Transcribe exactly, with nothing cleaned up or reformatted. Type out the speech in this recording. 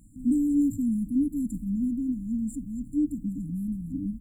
ด้วยนะคะก็ไม่ไกลจากกรุงเทพด้วยนะรู้สึกว่าเพิ่งกลับมาหาแม่นาน